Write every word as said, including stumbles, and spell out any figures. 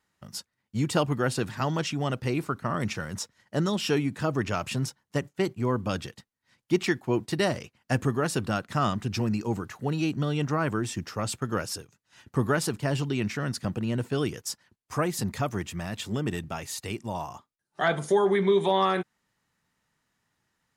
You tell Progressive how much you want to pay for car insurance, and they'll show you coverage options that fit your budget. Get your quote today at Progressive dot com to join the over twenty-eight million drivers who trust Progressive. Progressive Casualty Insurance Company and Affiliates. Price and coverage match limited by state law. All right, before we move on,